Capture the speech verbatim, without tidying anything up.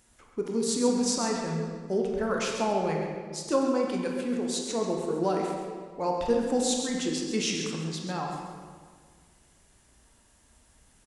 With Lucille beside him, old Parrish following, still making a futile struggle for life, while pitiful screeches issued from his mouth.